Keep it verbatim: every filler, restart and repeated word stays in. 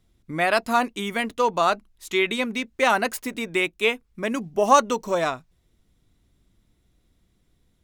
Marathon event ਤੋਂ ਬਾਅਦ stadium ਦੀ ਭਿਆਨਕ ਸਥਿਤੀ ਦੇਖ ਕੇ ਮੈਨੂੰ ਬਹੁਤ ਦੁੱਖ ਹੋਇਆ।